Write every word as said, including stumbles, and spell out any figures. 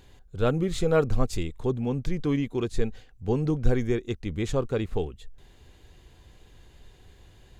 রণবীর সেনার ধাঁচে খোদ মন্ত্রী তৈরি করেছেন বন্দুকধারীদের একটি বেসরকারি ফৌজ